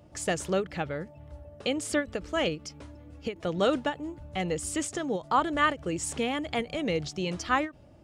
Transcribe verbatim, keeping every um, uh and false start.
Access load cover, insert the plate, hit the load button, and the system will automatically scan and image the entire